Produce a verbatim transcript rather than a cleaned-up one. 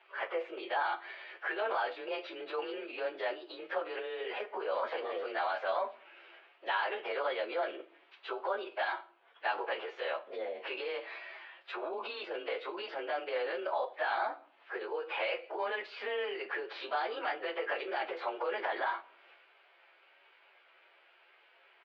같았습니다. 그런 와중에 김종인 위원장이 인터뷰를 했고요. 저희 방송에 나와서 나를 데려가려면 조건이 있다 라고 밝혔어요. 예. 그게 조기 전대, 조기 전당대회는 없다. 그리고 대권을 치를 그 기반이 만들 때까지 나한테 정권을 달라.